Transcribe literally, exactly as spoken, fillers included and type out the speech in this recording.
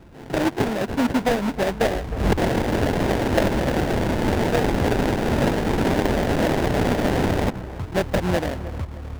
la consequenza è la prenderemo.